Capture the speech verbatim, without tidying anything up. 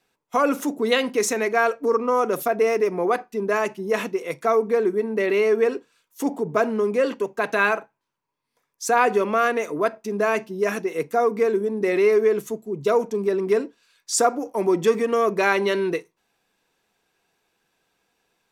hol fukuyanke Sénégal ɓurnoɗo fadede mo wattindaki yahde e kawgel winde rewel fuku bannogel to Qatar. Sadio Mane wattindaki yahde e kawgel winde rewel fuku jawtungel ngel sabu omo jogino gañande.